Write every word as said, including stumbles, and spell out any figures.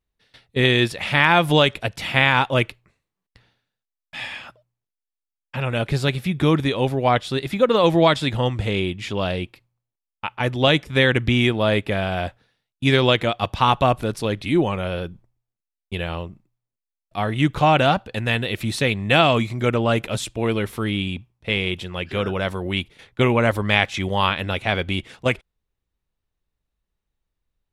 is have like a tab, like I don't know, because like if you go to the Overwatch, if you go to the Overwatch League homepage, like I'd like there to be like a either like a, a pop up that's like, do you want to, you know, are you caught up? And then if you say no, you can go to like a spoiler free page and like sure. go to whatever week, go to whatever match you want, and like have it be like.